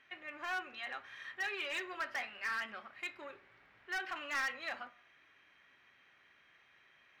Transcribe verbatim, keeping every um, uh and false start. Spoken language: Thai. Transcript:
เงินเพิ่มอย่างเงี้ยแล้วแล้วอยู่ให้กูมาแต่งงานเหรอให้กูเริ่มทำงานอย่างเงี้ยเหรอ